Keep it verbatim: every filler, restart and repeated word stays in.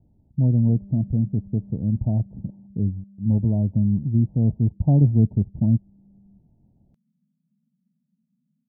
More Than Words campaign for Fit for Impact is mobilizing resources, part of which is points